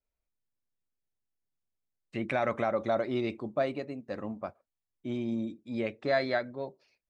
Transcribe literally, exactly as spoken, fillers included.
Sí, claro, claro, claro. Y disculpa ahí que te interrumpa. Y, y es que hay algo